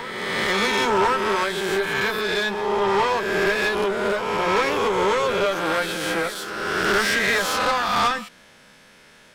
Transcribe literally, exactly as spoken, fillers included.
And we do work relationships different than the world, than the, the, the way the world does relationships. There should be a start line.